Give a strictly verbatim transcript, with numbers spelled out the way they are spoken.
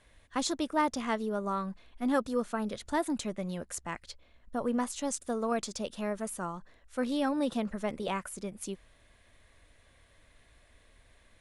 I shall be glad to have you along, and hope you will find it pleasanter than you expect. But we must trust the Lord to take care of us all, for He only can prevent the accidents you